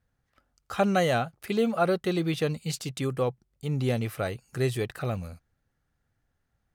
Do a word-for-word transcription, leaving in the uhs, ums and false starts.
खान्नाया film आरो television institute of इंडियानिफ्राय graduate खालामो।